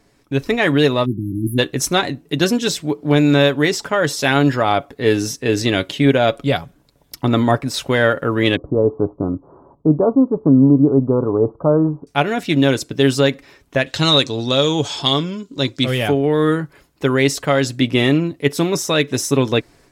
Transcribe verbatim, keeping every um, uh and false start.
The thing I really love is that it's not, it doesn't just, when the race car sound drop is, is, you know, queued up yeah. on the Market Square Arena P A system, it doesn't just immediately go to race cars. I don't know if you've noticed, but there's like that kind of like low hum, like before oh, yeah. the race cars begin. It's almost like this little like